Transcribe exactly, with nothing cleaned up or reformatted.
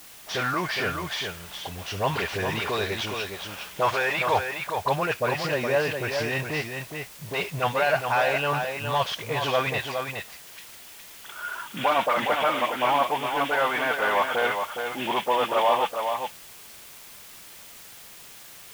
Solutions, como su nombre, Federico de Jesús. Don Federico, ¿cómo les parece la idea del presidente de nombrar a Elon Musk en su gabinete? Bueno, para empezar, no, no es una posición de gabinete, va a ser un grupo de trabajo